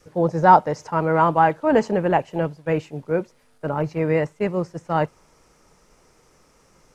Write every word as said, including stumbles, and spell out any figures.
report is out this time around by a coalition of election observation groups, the Nigeria Civil Society